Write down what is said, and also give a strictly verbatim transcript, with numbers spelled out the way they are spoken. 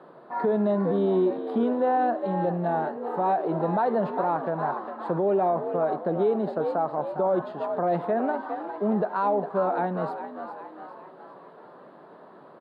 können die Kinder in den, in den beiden Sprachen sowohl auf Italienisch als auch auf Deutsch sprechen und auch eine